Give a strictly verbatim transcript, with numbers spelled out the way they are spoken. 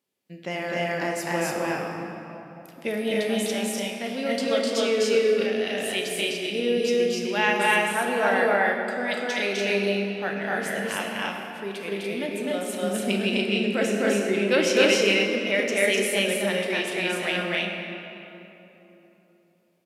there, there as, as well. well. Very, Very interesting. interesting. That we were to look to, to uh, say to say to the E U, to the U S, how do our, our current, current trading partners that have, have free trade agreements, as well as maybe maybe person person renegotiated compared to say some of the countries in our range.